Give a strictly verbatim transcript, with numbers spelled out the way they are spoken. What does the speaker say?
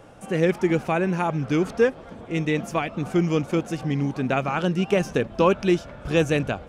der Hälfte gefallen haben dürfte, in den zweiten fünfundvierzig Minuten. Da waren die Gäste deutlich präsenter.